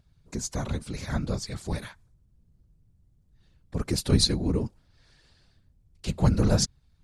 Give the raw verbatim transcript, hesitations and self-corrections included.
que está reflejando hacia afuera. Porque estoy seguro que cuando las